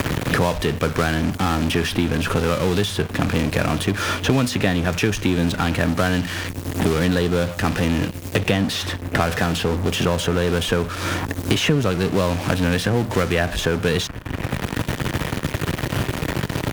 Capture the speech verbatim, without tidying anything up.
co-opted by Brennan and Joe Stevens, because they go, oh, this is a campaign to get onto. So once again, you have Joe Stevens and Kevin Brennan, who are in Labour, campaigning against Cardiff Council, which is also Labour. So it shows like that. Well, I don't know, it's a whole grubby episode, but it's